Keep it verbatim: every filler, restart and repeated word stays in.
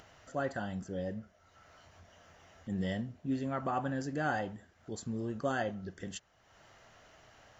fly tying thread, and then, using our bobbin as a guide, we'll smoothly glide the pinched